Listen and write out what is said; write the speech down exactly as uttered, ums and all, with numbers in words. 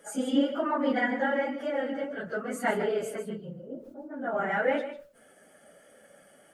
Sí, como mirando a ver qué de pronto me sale esta. Yo dije, bueno, lo voy a ver.